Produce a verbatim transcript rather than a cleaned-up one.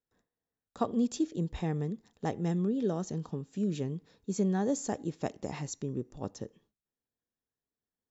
Cognitive impairment, like memory loss and confusion, is another side effect that has been reported.